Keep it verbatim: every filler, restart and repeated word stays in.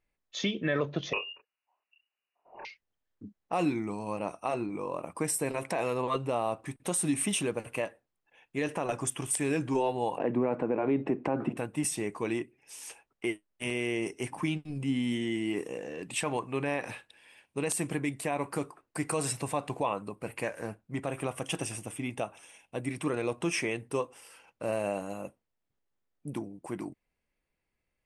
Sì, nell'Ottocento. Allora, allora, questa in realtà è una domanda piuttosto difficile perché in realtà la costruzione del Duomo è durata veramente tanti tanti secoli e, e- e quindi eh, diciamo non è, non è sempre ben chiaro co- che cosa è stato fatto quando, perché eh, mi pare che la facciata sia stata finita addirittura nell'Ottocento. eh, dunque, dunque.